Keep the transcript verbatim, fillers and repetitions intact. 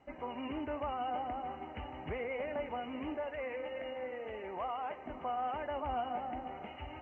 கொண்டு வா வேளை வந்ததே வாழ்த்து பாடவா